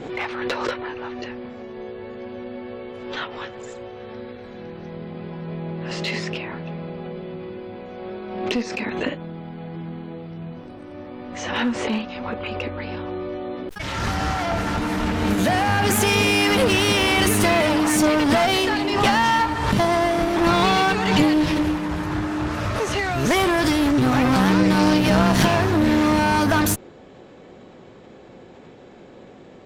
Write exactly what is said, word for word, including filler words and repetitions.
Never told him I loved him. Not once. I was too scared. Too scared that somehow saying it would make it real. Love is even here to stay, so lay your head on me. Little do you know, I know you're hurt while I'm